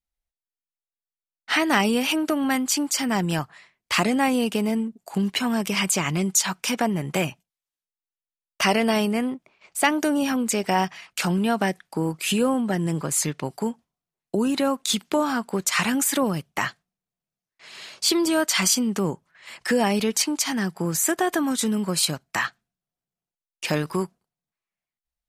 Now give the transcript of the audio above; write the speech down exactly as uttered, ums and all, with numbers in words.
한 아이의 행동만 칭찬하며 다른 아이에게는 공평하게 하지 않은 척 해봤는데 다른 아이는 쌍둥이 형제가 격려받고 귀여움받는 것을 보고 오히려 기뻐하고 자랑스러워했다. 심지어 자신도 그 아이를 칭찬하고 쓰다듬어주는 것이었다. 결국